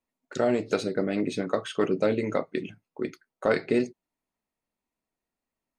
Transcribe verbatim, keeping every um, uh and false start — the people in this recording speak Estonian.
Graanitasega mängisime kaks korda Tallinn Cupil, kuid kelt